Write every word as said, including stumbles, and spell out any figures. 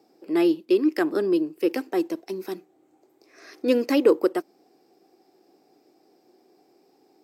này đến cảm ơn mình về các bài tập Anh văn. Nhưng thái độ của Tạc